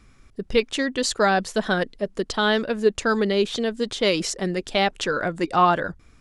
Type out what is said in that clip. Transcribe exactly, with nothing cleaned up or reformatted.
The picture describes the hunt at the time of the termination of the chase and the capture of the otter.